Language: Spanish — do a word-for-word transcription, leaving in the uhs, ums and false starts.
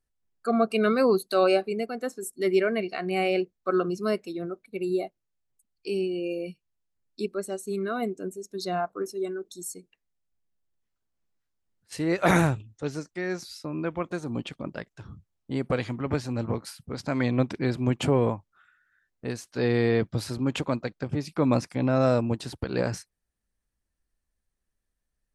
como que no me gustó y a fin de cuentas pues le dieron el gane a él por lo mismo de que yo no quería. Eh, y pues así, ¿no? Entonces pues ya por eso ya no quise. Sí, pues es que es- son deportes de mucho contacto. Y por ejemplo, pues en el box, pues también no te- es mucho, este, pues es mucho contacto físico, más que nada muchas peleas.